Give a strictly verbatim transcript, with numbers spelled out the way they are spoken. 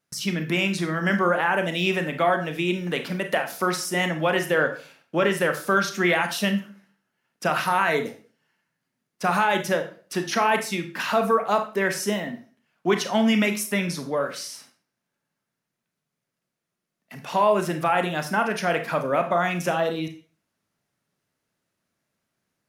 As human beings, we remember Adam and Eve in the Garden of Eden. They commit that first sin. And what is their, what is their first reaction? To hide. To hide, to, to try to cover up their sin, which only makes things worse. And Paul is inviting us not to try to cover up our anxieties,